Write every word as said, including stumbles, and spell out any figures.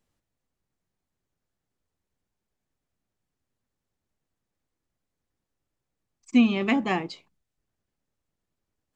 Sim, é verdade.